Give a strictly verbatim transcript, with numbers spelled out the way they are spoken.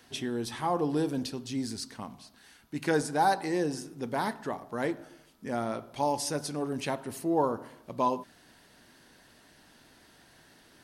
here is how to live until Jesus comes. Because that is the backdrop, right? Uh, Paul sets an order in chapter four about